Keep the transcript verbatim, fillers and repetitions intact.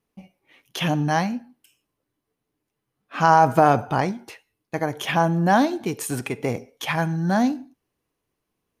can I have a bite? だから can I で続けて can I